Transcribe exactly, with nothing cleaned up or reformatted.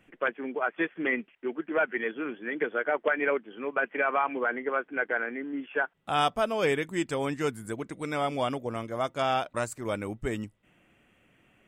pachirungu assessment yokuti vabve nezvinhu zvinenge zvakakwanira kuti zvinobatsira vamwe vanenge vasina kana nemisha. Pano here kuitawo njodzi dzekuti kune vamwe vanogona kunge vakarasikirwa neupenyu?